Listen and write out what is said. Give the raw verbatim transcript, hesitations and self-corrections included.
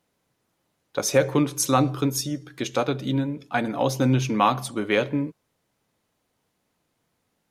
Das Herkunftslandprinzip gestattet ihnen, einen ausländischen Markt zu bewerten.